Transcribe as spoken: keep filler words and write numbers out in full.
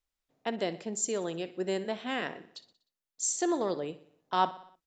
and then concealing it within the hand. Similarly, ob